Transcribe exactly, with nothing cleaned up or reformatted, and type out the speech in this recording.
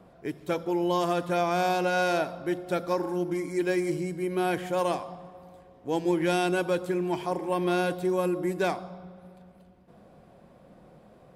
اتقوا الله تعالى بالتقرب إليه بما شرع ومجانبة المحرمات والبدع.